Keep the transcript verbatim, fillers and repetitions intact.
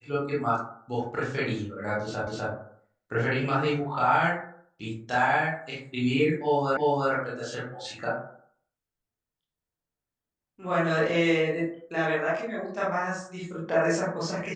es lo que más vos preferís, ¿verdad? O sea, o sea, ¿preferís más dibujar, pintar, escribir o de repente hacer música? Bueno, eh, de- la verdad que me gusta más disfrutar de esas cosas que